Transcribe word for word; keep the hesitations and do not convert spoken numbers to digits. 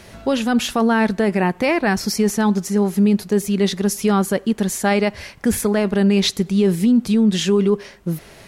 Hoje vamos falar da Grater, a Associação de Desenvolvimento das Ilhas Graciosa e Terceira, que celebra neste dia vinte e um de julho